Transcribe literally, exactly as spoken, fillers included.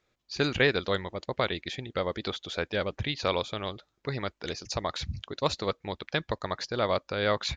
Sel reedel toimuvad vabariigi sünnipäevapidustused jäävad Riisalo sõnul põhimõtteliselt samaks, kuid vastuvõtt muutub tempokamaks televaataja jaoks.